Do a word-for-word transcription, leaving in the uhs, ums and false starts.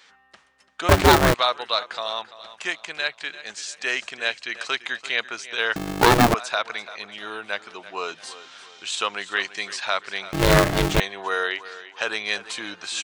Go to Calvary Bible dot com, get connected and stay connected. Click your campus there. Find out what's happening in your neck of the woods. There's so many great things happening in January, heading into the